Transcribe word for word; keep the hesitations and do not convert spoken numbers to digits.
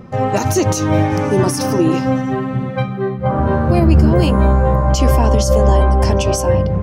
That's it! We must flee. Where are we going? To your father's villa in the countryside.